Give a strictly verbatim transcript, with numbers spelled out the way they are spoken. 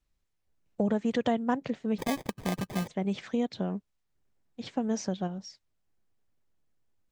Oder wie du deinen Mantel für mich eingekleidet hast, wenn ich frierte. Ich vermisse das.